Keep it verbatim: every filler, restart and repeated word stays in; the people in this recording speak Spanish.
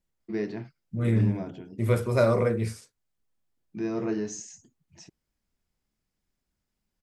bella, muy bella Muy... Marjorie. Y fue esposa de dos reyes. De dos reyes.